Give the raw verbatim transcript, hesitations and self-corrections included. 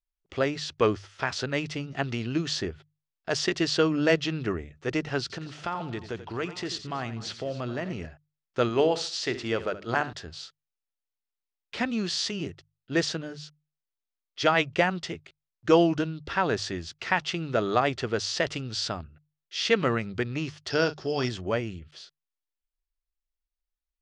place both fascinating and elusive, as it is so legendary that it has confounded the greatest minds for millennia, the lost city of Atlantis. Can you see it, listeners? Gigantic, golden palaces catching the light of a setting sun, shimmering beneath turquoise waves.